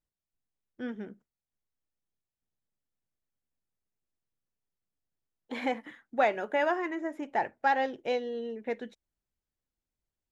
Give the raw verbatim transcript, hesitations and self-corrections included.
Ujú. Bueno, ¿qué vas a necesitar para el, el fettuccine?